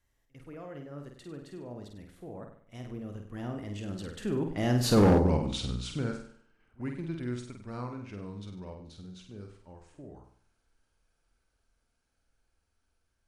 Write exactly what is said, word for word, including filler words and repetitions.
If we already know that two and two always make four, and we know that Brown and Jones are two, and so are Robinson and Smith, we can deduce that Brown and Jones and Robinson and Smith are four.